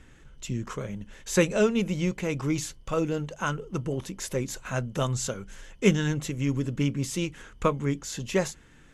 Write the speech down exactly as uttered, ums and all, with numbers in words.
to Ukraine, saying only the U K, Greece, Poland and the Baltic states had done so. In an interview with the B B C, Pumbriek suggests